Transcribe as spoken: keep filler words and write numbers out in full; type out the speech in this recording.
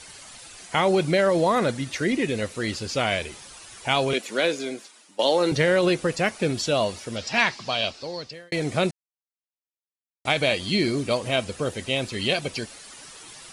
How would marijuana be treated in a free society? How would its residents voluntarily protect themselves from attack by authoritarian countries? I bet you don't have the perfect answer yet, but you're